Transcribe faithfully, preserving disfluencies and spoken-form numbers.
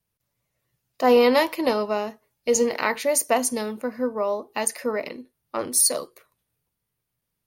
Diana Canova is an actress best known for her role as Corinne on "Soap".